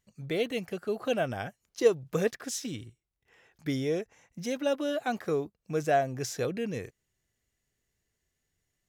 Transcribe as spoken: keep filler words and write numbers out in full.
बे देंखोखौ खोनाना जोबोद खुसि। बेयो जेब्लाबो आंखौ मोजां गोसोआव दोनो।